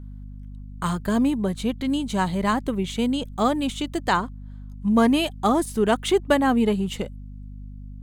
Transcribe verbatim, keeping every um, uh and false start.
આગામી બજેટની જાહેરાત વિશેની અનિશ્ચિતતા મને અસુરક્ષિત બનાવી રહી છે.